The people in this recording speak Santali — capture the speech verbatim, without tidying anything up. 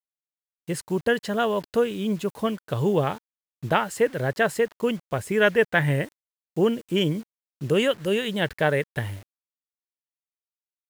ᱥᱠᱩᱴᱟᱨ ᱪᱟᱞᱟᱣ ᱚᱠᱛᱚ ᱤᱧ ᱡᱚᱠᱷᱚᱱ ᱠᱟᱹᱦᱩᱣᱟᱜ ᱫᱟᱜ ᱥᱮᱫ ᱨᱟᱪᱟ ᱥᱮᱫ ᱠᱚᱧ ᱯᱟᱹᱥᱤᱨ ᱟᱫᱮ ᱛᱟᱦᱮᱸ ᱩᱱ ᱤᱧ ᱫᱚᱭᱚᱜ ᱫᱚᱭᱚᱜ ᱤᱧ ᱟᱴᱠᱟᱨ ᱮᱫ ᱛᱟᱦᱮᱸ ᱾